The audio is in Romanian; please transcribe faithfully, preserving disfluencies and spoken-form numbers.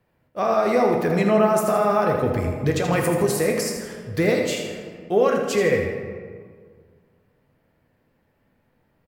A, ia uite, minora asta are copii. Deci a mai făcut sex. Deci, orice